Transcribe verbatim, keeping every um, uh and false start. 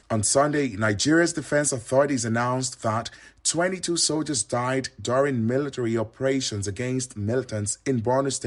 On Sunday, Nigeria's defense authorities announced that twenty-two soldiers died during military operations against militants in Borno State.